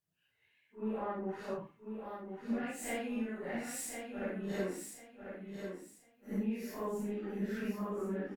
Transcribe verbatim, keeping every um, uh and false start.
We are mortal. We are mortal. You might say you know this, but you don't. But you don't. The news falls neatly between one moment